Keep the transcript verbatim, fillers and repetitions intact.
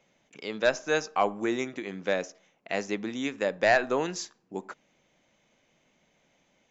Investors are willing to invest as they believe that bad loans will come.